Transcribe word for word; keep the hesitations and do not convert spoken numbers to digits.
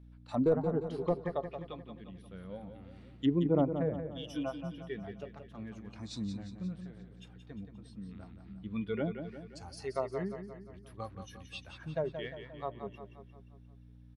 담배를 하루에 두 갑배가 피우던 분들이 있어요. 이분들한테 이 주나 삼 주 뒤에 날짜 딱 정해주고 당신 이날 끊으세요. 절대 못 끊습니다. 이분들은 자, 세 갑을 두 갑으로 줄입시다. 한 달 뒤에 한 갑으로 줄입시다.